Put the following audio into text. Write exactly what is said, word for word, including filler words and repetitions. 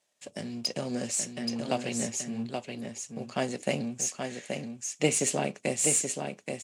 and illness and, and illness loveliness and, and loveliness and all kinds of things, all kinds of things. This is like this. This is like this.